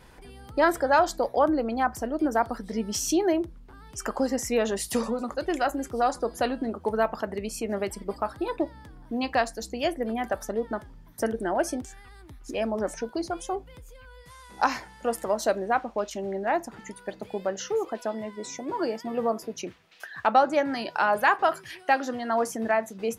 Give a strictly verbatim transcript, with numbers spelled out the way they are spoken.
Я вам сказала, что он для меня абсолютно запах древесины с какой-то свежестью. Но кто-то из вас мне сказал, что абсолютно никакого запаха древесины в этих духах нету. Мне кажется, что есть. Для меня это абсолютно, абсолютная осень. Я ему уже пшикаюсь во всем. А, просто волшебный запах, очень мне нравится. Хочу теперь такую большую, хотя у меня здесь еще много есть, но в любом случае. Обалденный а, запах. Также мне на осень нравится двести